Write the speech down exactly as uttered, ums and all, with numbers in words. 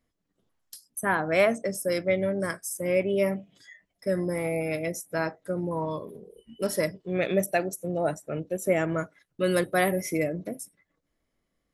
¿Sabes? Estoy viendo una serie que me está como, no sé, me, me está gustando bastante. Se llama Manual para Residentes.